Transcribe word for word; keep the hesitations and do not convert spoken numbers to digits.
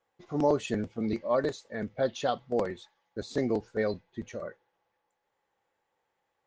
Promotion from the artist and Pet Shop Boys, the single failed to chart.